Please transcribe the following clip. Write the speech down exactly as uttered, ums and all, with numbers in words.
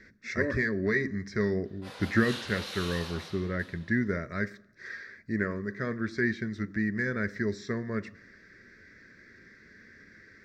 Sure. I can't wait until the drug tests are over so that I can do that. I, you know, and the conversations would be, man, I feel so much